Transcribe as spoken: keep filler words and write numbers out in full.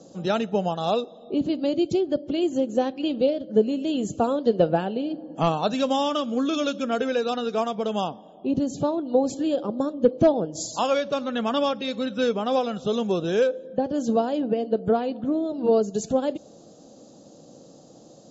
தியானிப்போமானால், if we meditate the place exactly where the lily is found in the valley, அதிகமான முள்ளுகளுக்கு நடுவிலே தான் அது காணப்படுமா? It is found mostly among the thorns. ஆகவே தான் தன்னை மணவாட்டியை குறித்து மணவாளன் சொல்லும்போது, that is why when the bridegroom was describing